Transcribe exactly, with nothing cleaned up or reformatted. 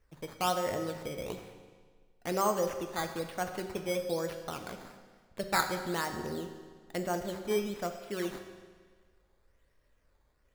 with his father in the city. And all this because he had trusted to this boy's promise. The fact is maddening, and done his duty self-curious